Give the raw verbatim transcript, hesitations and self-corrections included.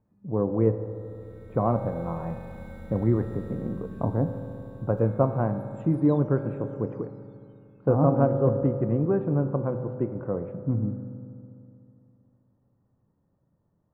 were with Jonathan and I, and we were speaking English. Okay. But then sometimes she's the only person she'll switch with. So oh, sometimes they'll speak in English, and then sometimes they'll speak in Croatian. Mm-hmm.